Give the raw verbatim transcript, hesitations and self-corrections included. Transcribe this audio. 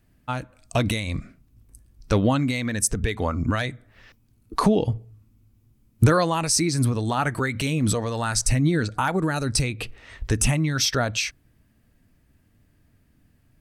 a game. The one game, and it's the big one, right? Cool. There are a lot of seasons with a lot of great games over the last ten years. I would rather take the ten-year stretch